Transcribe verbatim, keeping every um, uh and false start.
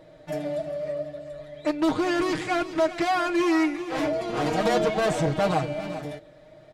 انه غيري خد مكاني. قناة النصر طبعا.